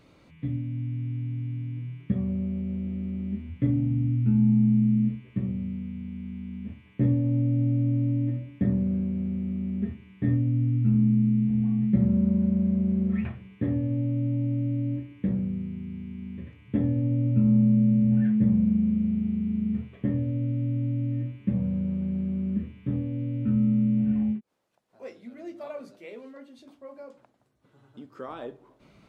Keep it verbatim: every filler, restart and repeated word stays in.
Wait, you really thought I was gay when Merchant Ships broke up? You cried.